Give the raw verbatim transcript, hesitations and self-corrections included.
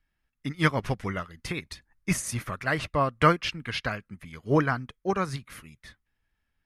In ihrer Popularität ist sie vergleichbar deutschen Gestalten wie Roland oder Siegfried.